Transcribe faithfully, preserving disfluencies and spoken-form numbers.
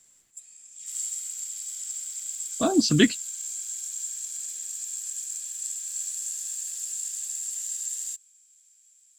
Ah, não sabia que...